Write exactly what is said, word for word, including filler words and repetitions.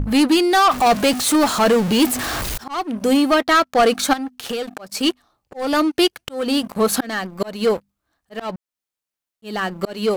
विभिन्न अपेक्षुहरूबीच थप दुईवटा परीक्षण खेलपछि ओलम्पिक टोली घोषणा गरियो र खेला गरियो।